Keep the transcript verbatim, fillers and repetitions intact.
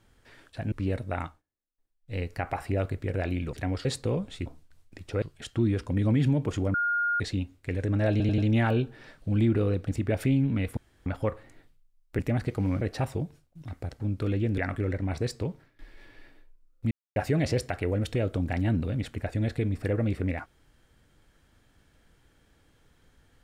O sea, no pierda eh, capacidad o que pierda el hilo. Tenemos esto, si dicho estudios conmigo mismo, pues igual que sí, que leer de manera lineal un libro de principio a fin me fue mejor. Pero el tema es que como me rechazo, a par punto leyendo, ya no quiero leer más de esto, mi explicación es esta, que igual me estoy autoengañando, ¿eh? Mi explicación es que mi cerebro me dice, mira,